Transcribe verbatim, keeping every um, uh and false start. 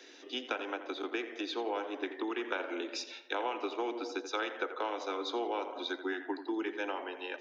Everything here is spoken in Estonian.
Gita nimetas objekti sooarhitektuuri pärliks ja avaldas lootust, et see aitab kaasa soovaatluse kui kultuurifenomeni